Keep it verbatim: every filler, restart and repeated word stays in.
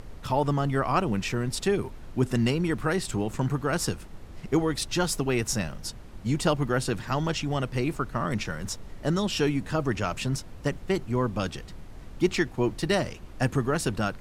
Call them on your auto insurance too, with the Name Your Price tool from Progressive. It works just the way it sounds. You tell Progressive how much you want to pay for car insurance, and they'll show you coverage options that fit your budget. Get your quote today at progressive dot